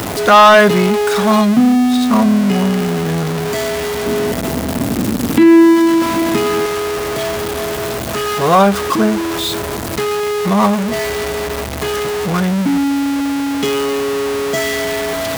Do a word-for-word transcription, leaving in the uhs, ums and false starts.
I become someone else. Life clips my wings.